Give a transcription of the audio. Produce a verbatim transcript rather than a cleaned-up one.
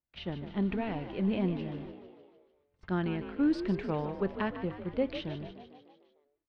and drag in the engine. Scania Cruise Control with active prediction.